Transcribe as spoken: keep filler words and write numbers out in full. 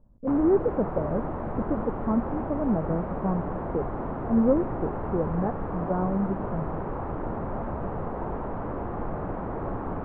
In religious affairs, it is the conscience of a mother upon a stick, and roasted to a nut brown with